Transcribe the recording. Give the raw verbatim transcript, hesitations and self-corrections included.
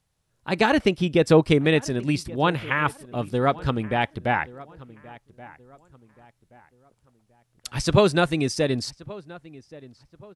I got to think he gets okay minutes in at least one half of their upcoming back-to-back. I suppose nothing is said in. I suppose nothing is said in.